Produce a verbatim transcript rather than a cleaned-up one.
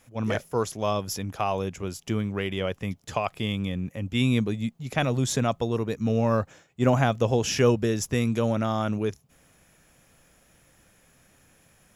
one of my yep. first loves in college was doing radio. I think talking and, and being able, you, you kind of loosen up a little bit more. You don't have the whole showbiz thing going on with